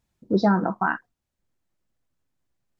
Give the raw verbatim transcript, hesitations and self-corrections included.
图像的话，